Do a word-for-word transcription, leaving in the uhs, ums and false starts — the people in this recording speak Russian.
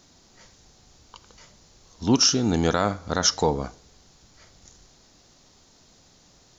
лучшие номера рожкова